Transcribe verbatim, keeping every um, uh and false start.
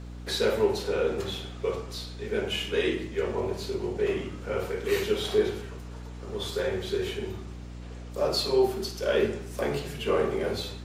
Several turns, but eventually your monitor will be perfectly adjusted and will stay in position. That's all for today. Thank you for joining us.